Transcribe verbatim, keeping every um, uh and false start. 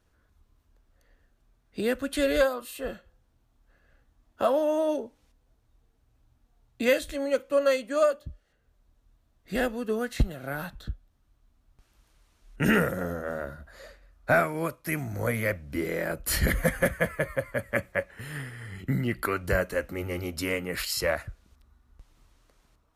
Я потерялся. Ау! Если меня кто найдет, я буду очень рад. А вот и мой обед. Никуда ты от меня не денешься.